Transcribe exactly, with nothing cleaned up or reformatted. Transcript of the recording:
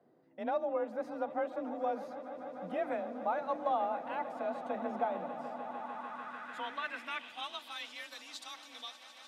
In other words, this is a person who was given by Allah access to His guidance. So Allah does not qualify here that He's talking about